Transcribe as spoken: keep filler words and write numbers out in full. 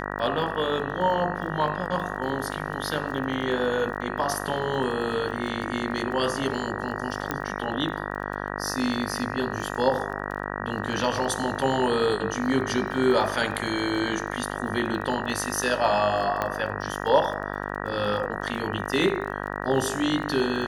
Alors, euh, moi, pour ma part, en ce qui concerne mes, euh, mes passe-temps euh, et, et mes loisirs, en- quand, quand je trouve du temps libre, c'est, c'est bien du sport. Donc, euh, j'agence mon temps euh, du mieux que je peux afin que je puisse trouver le temps nécessaire à, à faire du sport euh, en priorité. Ensuite, euh,